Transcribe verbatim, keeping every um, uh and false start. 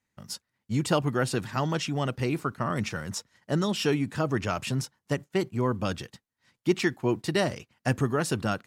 You tell Progressive how much you want to pay for car insurance, and they'll show you coverage options that fit your budget. Get your quote today at progressive dot